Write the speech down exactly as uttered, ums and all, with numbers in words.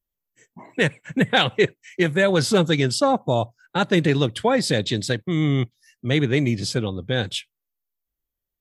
Now, now if, if that was something in softball, I think they look twice at you and say, hmm, maybe they need to sit on the bench.